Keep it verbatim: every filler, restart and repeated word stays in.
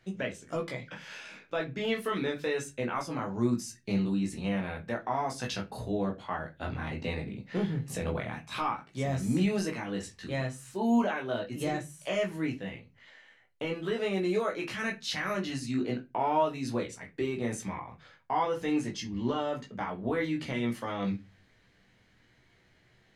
basically. Okay. Like, being from Memphis and also my roots in Louisiana, they're all such a core part of my identity. Mm-hmm. It's in the way I talk. It's yes. in the music I listen to. Yes. The food I love. It's yes. in everything. And living in New York, it kind of challenges you in all these ways, like big and small. All the things that you loved about where you came from,